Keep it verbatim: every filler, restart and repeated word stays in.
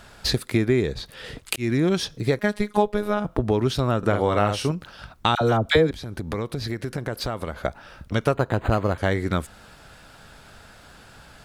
τις ευκαιρίες. Κυρίως για κάτι οικόπεδα που μπορούσαν να τα αγοράσουν, αλλά απέρριψαν την πρόταση γιατί ήταν κατσάβραχα. Μετά τα κατσάβραχα έγιναν